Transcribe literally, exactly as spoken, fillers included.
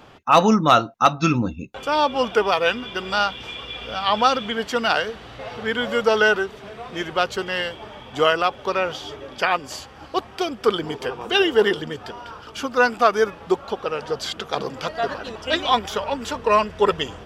আবুল মাল আব্দুল মুহিত। তা বলতে পারেন না, আমার বিবেচনায় বিরোধী দলের নির্বাচনে জয়লাভ করার চান্স অত্যন্ত লিমিটেড, ভেরি ভেরি লিমিটেড। সুতরাং তাদের দুঃখ করার যথেষ্ট কারণ থাকতে পারে। এই অংশ অংশগ্রহণ করবেই।